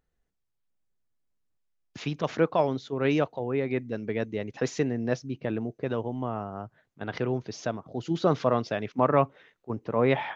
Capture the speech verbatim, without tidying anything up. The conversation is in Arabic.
في تفرقة عنصرية قوية جدا بجد، يعني تحس ان الناس بيكلموك كده وهم مناخيرهم في السماء، خصوصا فرنسا. يعني في مرة كنت رايح